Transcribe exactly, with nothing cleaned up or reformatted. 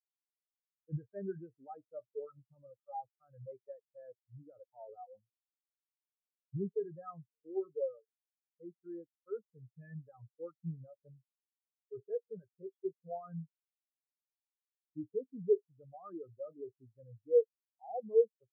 The defender just lights up Thornton coming across, trying to make that catch. You got to call that one. Minnesota down for the Patriots, first and ten, down fourteen nothing. Brissett's going to pitch this one. He pitches it to Demario Douglas, who's going to get almost a